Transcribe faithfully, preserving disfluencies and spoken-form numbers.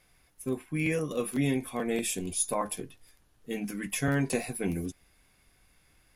The wheel of reincarnation started and the return to heaven was